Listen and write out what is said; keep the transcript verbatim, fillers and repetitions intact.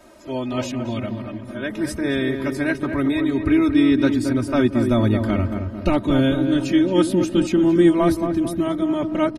o našim gorama. Rekli ste kad se nešto promijeni u prirodi da će se nastaviti izdavanje karata. Tako je, znači osim što ćemo mi vlastitim snagama pratiti